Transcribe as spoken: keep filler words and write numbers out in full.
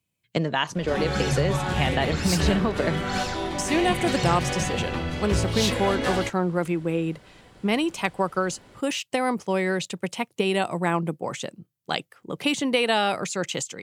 In the vast majority of cases, hand that information over. Soon after the Dobbs decision, when the Supreme Court overturned Roe v. Wade, many tech workers pushed their employers to protect data around abortion, like location data or search history.